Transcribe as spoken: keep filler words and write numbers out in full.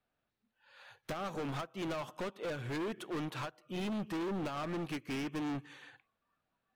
Darum hat ihn auch Gott erhöht und hat ihm den Namen gegeben,